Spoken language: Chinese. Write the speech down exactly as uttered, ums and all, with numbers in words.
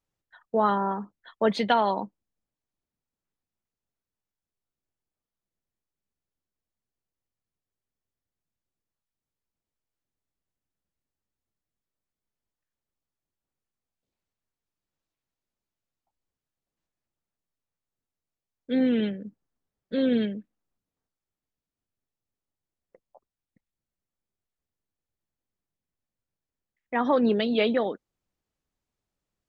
哇，我知道，嗯嗯然后你们也有